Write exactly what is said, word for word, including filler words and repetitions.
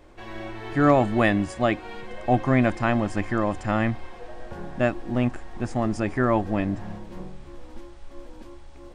Hero of Winds, like Ocarina of Time was the Hero of Time. That Link, this one's the Hero of Wind.